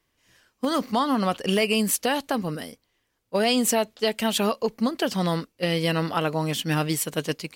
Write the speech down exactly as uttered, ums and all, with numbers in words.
Hon uppmanar honom att lägga in stöten på mig. Och jag inser att jag kanske har uppmuntrat honom eh, genom alla gånger som jag har visat att jag tycker